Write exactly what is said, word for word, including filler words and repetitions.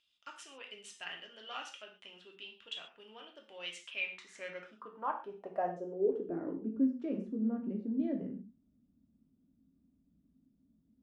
Oxen were in Spand, and the last odd things were being put up when one of the boys came to say that he could not get the guns and the water barrel because Jess would not let him near them.